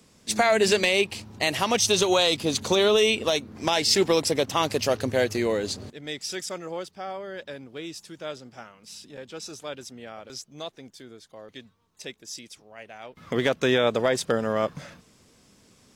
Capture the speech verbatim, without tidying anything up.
How much power does it make, and how much does it weigh? Because clearly, like, my Supra looks like a Tonka truck compared to yours. It makes six hundred horsepower and weighs two thousand pounds. Yeah, just as light as Miata. There's nothing to this car. You could take the seats right out. We got the uh, the rice burner up.